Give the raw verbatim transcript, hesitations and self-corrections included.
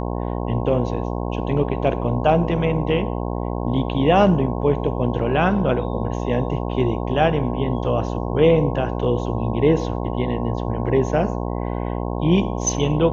Entonces, yo tengo que estar constantemente liquidando impuestos, controlando a los comerciantes que declaren bien todas sus ventas, todos sus ingresos que tienen en sus empresas y siendo